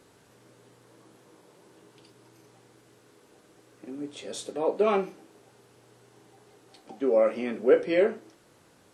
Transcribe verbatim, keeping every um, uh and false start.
And we're just about done. Do our hand whip here.